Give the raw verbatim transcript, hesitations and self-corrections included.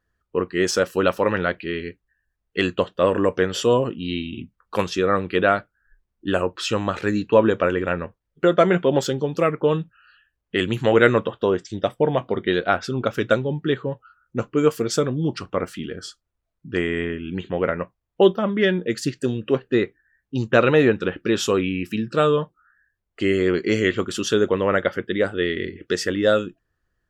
porque esa fue la forma en la que el tostador lo pensó y consideraron que era la opción más redituable para el grano. Pero también nos podemos encontrar con el mismo grano tostado de distintas formas, porque al hacer un café tan complejo nos puede ofrecer muchos perfiles del mismo grano. O también existe un tueste intermedio entre expreso y filtrado, que es lo que sucede cuando van a cafeterías de especialidad